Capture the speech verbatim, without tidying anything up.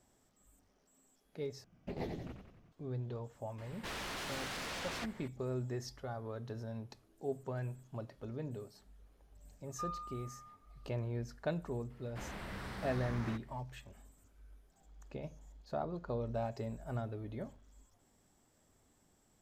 case window forming. But for some people, this driver doesn't open multiple windows. In such case, you can use Control plus L M B option. Okay, so I will cover that in another video.